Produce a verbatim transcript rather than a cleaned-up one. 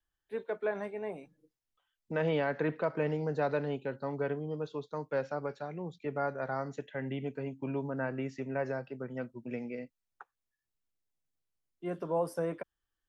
Trip का plan है कि नहीं? नहीं यार, ट्रिप का प्लानिंग मैं ज्यादा नहीं करता हूँ गर्मी में। मैं सोचता हूँ पैसा बचा लूं, उसके बाद आराम से ठंडी में कहीं कुल्लू मनाली शिमला जाके बढ़िया घूम लेंगे। ये तो बहुत सही